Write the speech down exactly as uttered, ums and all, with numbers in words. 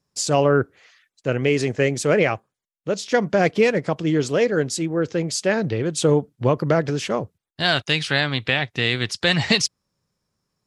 seller. It's done amazing things. So anyhow, let's jump back in a couple of years later and see where things stand, David. So welcome back to the show. Yeah, thanks for having me back, Dave. It's been it's